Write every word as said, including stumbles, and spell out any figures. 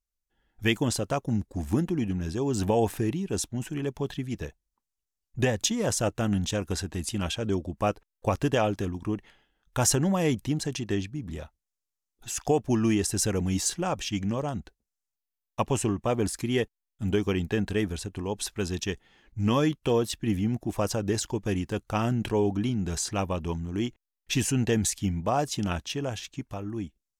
Vei constata cum cuvântul lui Dumnezeu îți va oferi răspunsurile potrivite. De aceea Satan încearcă să te țină așa de ocupat cu atâtea alte lucruri, ca să nu mai ai timp să citești Biblia. Scopul lui este să rămâi slab și ignorant. Apostolul Pavel scrie în doi Corinteni trei, versetul optsprezece, noi toți privim cu fața descoperită ca într-o oglindă slava Domnului și suntem schimbați în același chip al lui.